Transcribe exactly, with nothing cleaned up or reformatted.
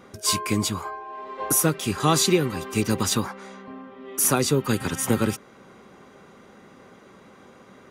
実験場、さっきハーシリアンが言っていた場所、最上階から繋がる